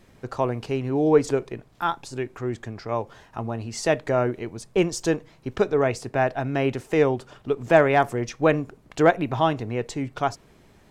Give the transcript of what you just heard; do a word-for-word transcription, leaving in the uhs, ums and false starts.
for Colin Keane, who always looked in absolute cruise control, and when he said go, it was instant. He put the race to bed and made a field look very average when directly behind him he had two class